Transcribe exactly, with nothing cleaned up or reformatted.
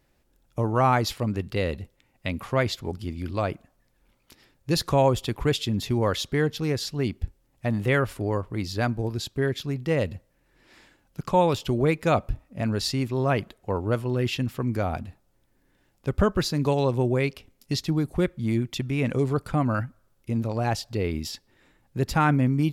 Arise from the dead, and Christ will give you light. This call is to Christians who are spiritually asleep and therefore resemble the spiritually dead. The call is to wake up and receive light or revelation from God. The purpose and goal of Awake is to equip you to be an overcomer in the last days, the time imme-